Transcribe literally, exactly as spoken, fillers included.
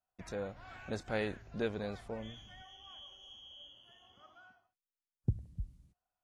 And it's paid dividends for me.